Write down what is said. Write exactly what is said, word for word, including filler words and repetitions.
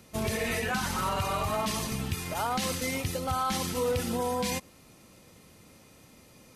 到底กล่าวด้วยโม